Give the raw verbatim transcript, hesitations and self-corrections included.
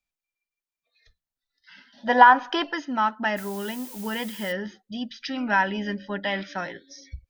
The landscape is marked by rolling, wooded hills, deep stream valleys and fertile soils.